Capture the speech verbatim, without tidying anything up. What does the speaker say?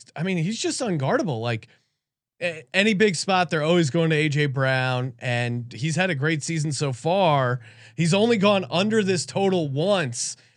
I mean, he's just unguardable. Like a- any big spot, they're always going to A J Brown, and he's had a great season so far. He's only gone under this total once,